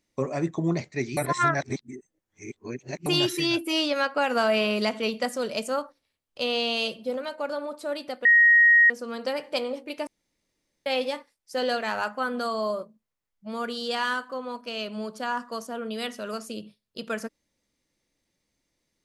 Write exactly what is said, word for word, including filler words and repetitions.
había como una estrellita. Ah, eh, sí, sí, sí, yo me acuerdo, eh, la estrellita azul. Eso, eh, yo no me acuerdo mucho ahorita, pero en su momento tenía una explicación de ella, se lograba cuando moría como que muchas cosas del universo, algo así. Y por eso